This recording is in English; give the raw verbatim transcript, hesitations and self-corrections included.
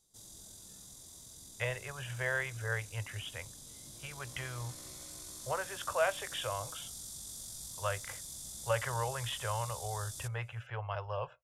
And it was very, very interesting. He would do one of his classic songs, like Like a Rolling Stone or To Make You Feel My Love.